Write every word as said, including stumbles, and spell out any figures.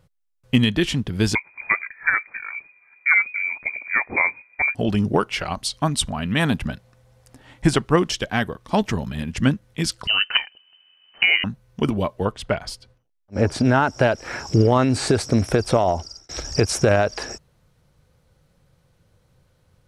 In addition to visit holding workshops on swine management. His approach to agricultural management is clear with what works best. It's not that one system fits all. It's that